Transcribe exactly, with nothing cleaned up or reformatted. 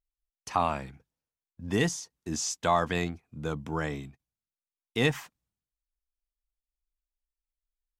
time. This is starving the brain. If